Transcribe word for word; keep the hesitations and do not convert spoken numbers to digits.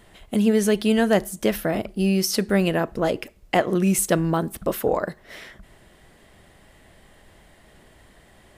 And he was like, you know, that's different. You used to bring it up like at least a month before.